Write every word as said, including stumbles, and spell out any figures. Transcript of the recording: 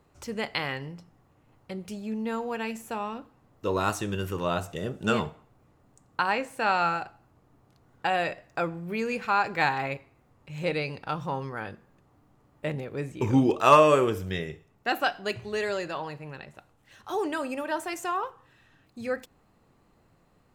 to the end, and do you know what I saw? The last few minutes of the last game? No. Yeah. I saw a a really hot guy hitting a home run, and it was you. Ooh, oh, it was me. That's like, like literally the only thing that I saw. Oh, no, you know what else I saw? Your